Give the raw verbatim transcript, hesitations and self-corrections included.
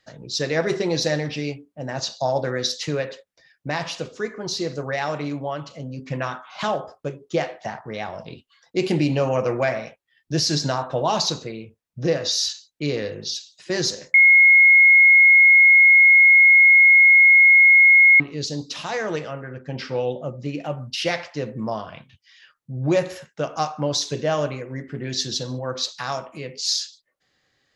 And he said, everything is energy, and that's all there is to it. Match the frequency of the reality you want, and you cannot help but get that reality. It can be no other way. This is not philosophy. This is physics. It is entirely under the control of the objective mind. With the utmost fidelity, it reproduces and works out its